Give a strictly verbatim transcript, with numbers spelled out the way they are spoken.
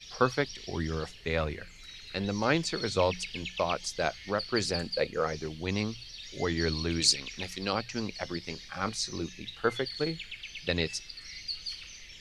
perfect or you're a failure. And the mindset results in thoughts that represent that you're either winning or you're losing. And if you're not doing everything absolutely perfectly, then it's